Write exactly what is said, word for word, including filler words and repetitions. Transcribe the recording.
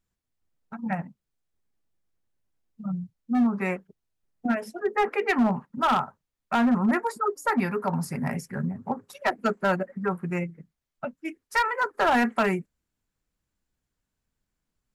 はい。うん、なので、はい、それだけでも、まあ、あ、でも梅干しの大きさによるかもしれないですけどね。大きいやつだったら大丈夫で、まあちっちゃめだったらやっぱり